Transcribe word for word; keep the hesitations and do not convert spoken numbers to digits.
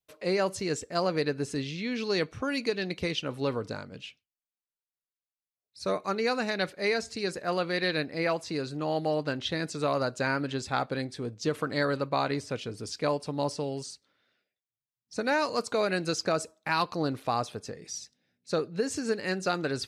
A L T is elevated, this is usually a pretty good indication of liver damage. So on the other hand, if A S T is elevated and A L T is normal, then chances are that damage is happening to a different area of the body, such as the skeletal muscles. So now let's go ahead and discuss alkaline phosphatase. So this is an enzyme that is